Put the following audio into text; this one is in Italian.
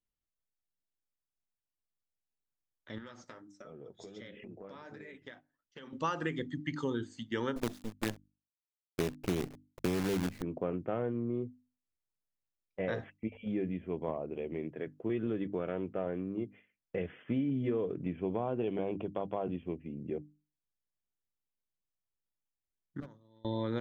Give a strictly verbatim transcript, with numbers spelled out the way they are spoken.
È in una stanza, Allora, quello di c'è un cinquanta padre che ha- c'è un padre che è più piccolo del figlio, come è possibile? perché quello di cinquanta anni è Eh, figlio di suo padre, mentre quello di quaranta anni è figlio di suo padre, ma è anche papà di suo figlio. no,